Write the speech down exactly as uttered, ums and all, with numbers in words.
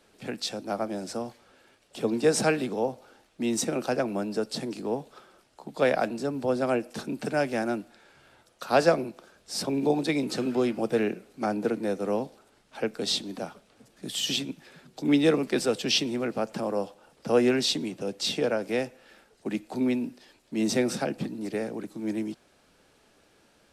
펼쳐나가면서 경제 살리고 민생을 가장 먼저 챙기고 국가의 안전 보장을 튼튼하게 하는 가장 성공적인 정부의 모델을 만들어내도록 할 것입니다. 주신 국민 여러분께서 주신 힘을 바탕으로 더 열심히 더 치열하게 우리 국민 민생 살피는 일에 우리 국민의힘이